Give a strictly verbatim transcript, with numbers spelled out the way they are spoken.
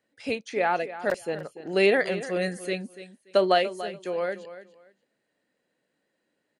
patriotic person, later influencing the likes of George